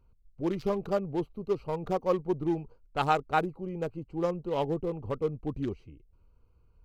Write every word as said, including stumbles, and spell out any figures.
পরিসংখ্যান বস্তুত সংখ্যাকল্পদ্রুম, তাহার কারিকুরি নাকি চূড়ান্ত অঘটন ঘটন পটীয়সী